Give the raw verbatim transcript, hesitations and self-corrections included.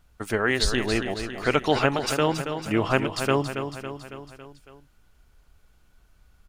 are variously labeled critical Heimatfilm, new Heimatfilm,